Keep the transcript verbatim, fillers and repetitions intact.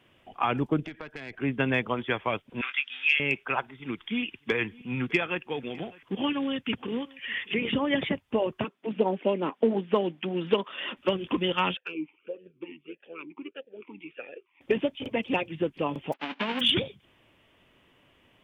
Ah, nous comptons pas qu'un crise dans une grande surface. Nous disons qu'il claque ici l'autre qui, ben, nous t'arrêtons quoi au moment. On a un peu compte. Les gens y achètent portable pour les enfants, on a onze ans, douze ans, dans le commérage, iPhone, baiser, quoi. Vous ne connaissez pas comment on dit ça, hein? Mais ça, tu sais pas qu'il y a des autres enfants en danger.